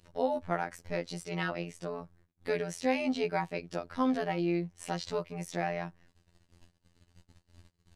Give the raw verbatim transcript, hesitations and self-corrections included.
For all products purchased in our e-store, go to australian geographic dot com dot a u slash talking australia